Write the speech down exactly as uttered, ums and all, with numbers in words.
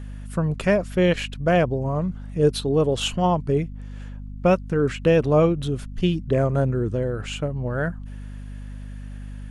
From Catfish to Babylon, it's a little swampy, but there's dead loads of peat down under there somewhere.